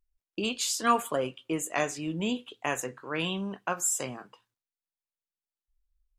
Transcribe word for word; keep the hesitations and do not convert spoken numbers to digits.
Each snowflake is as unique as a grain of sand.